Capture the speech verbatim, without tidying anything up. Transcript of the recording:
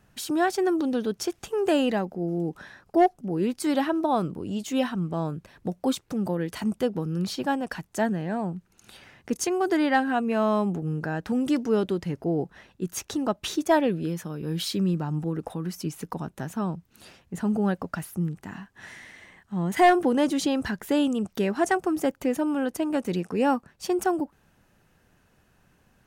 열심히 하시는 분들도 치팅데이라고 꼭 뭐 일주일에 한 번, 뭐 이 주에 한 번 먹고 싶은 거를 잔뜩 먹는 시간을 갖잖아요. 그 친구들이랑 하면 뭔가 동기부여도 되고 이 치킨과 피자를 위해서 열심히 만보를 걸을 수 있을 것 같아서 성공할 것 같습니다. 어, 사연 보내주신 박세희님께 화장품 세트 선물로 챙겨드리고요. 신청곡